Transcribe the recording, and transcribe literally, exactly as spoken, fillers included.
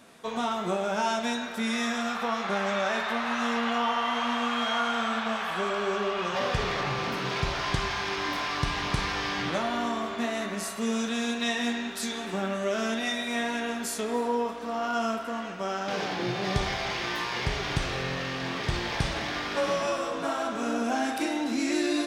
Mama, I'm in fear for the life from the long line of the Lord. Long man is put an end to my running, and I'm so far from my home. Oh, Mama, I can hear